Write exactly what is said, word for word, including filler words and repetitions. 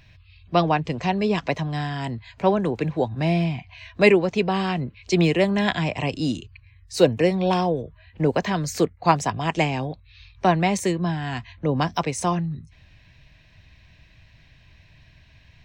บางวันถึงขั้นไม่อยากไปทำงานเพราะว่าหนูเป็นห่วงแม่ไม่รู้ว่าที่บ้านจะมีเรื่องน่าอายอะไรอีกส่วนเรื่องเล่าหนูก็ทำสุดความสามารถแล้วตอนแม่ซื้อมาหนูมักเอาไปซ่อน